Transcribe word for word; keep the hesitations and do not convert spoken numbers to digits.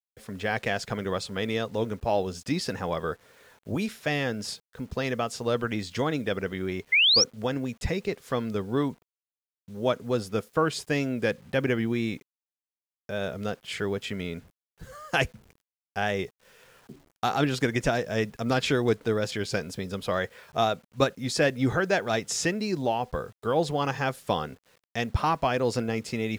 from Jackass coming to WrestleMania. Logan Paul was decent, however. We fans complain about celebrities joining W W E, but when we take it from the root, what was the first thing that W W E? Uh, I'm not sure what you mean. I, I, I'm just gonna get to. I, I, I'm not sure what the rest of your sentence means. I'm sorry. Uh, but you said you heard that right. Cyndi Lauper, Girls Want to Have Fun, and Pop Idols in nineteen eighty-four.